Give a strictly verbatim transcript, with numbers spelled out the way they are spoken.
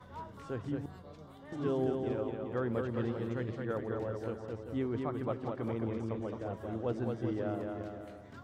So he still, you know, very much getting, getting trying to figure out where it was. So he was talking about Tulkamania and stuff like that, but he wasn't the, uh,